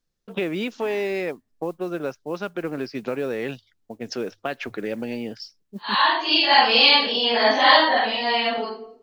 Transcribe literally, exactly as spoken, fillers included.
Lo que vi fue fotos de la esposa, pero en el escritorio de él, como que en su despacho, que le llaman ellos. Ah, sí, también. Y en la sala también había fotos.